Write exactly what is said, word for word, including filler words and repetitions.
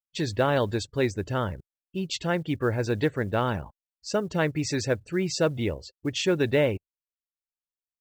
Each dial displays the time. Each timekeeper has a different dial. Some timepieces have three subdials, which show the day,